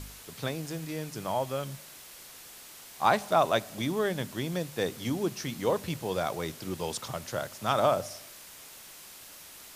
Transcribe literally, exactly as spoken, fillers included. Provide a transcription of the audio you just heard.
the Plains Indians and all them, I felt like we were in agreement that you would treat your people that way through those contracts, not us.